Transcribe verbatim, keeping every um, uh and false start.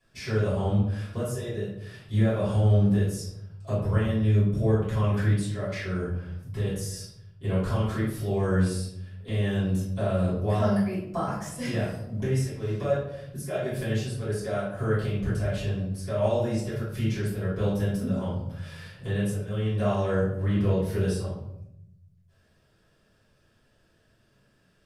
Sure, the home. Let's say that you have a home that's a brand new poured concrete structure that's, you know, concrete floors and uh, while concrete box. Yeah, basically. But it's got good finishes, but it's got hurricane protection. It's got all these different features that are built into the home. And it's a million dollar rebuild for this home.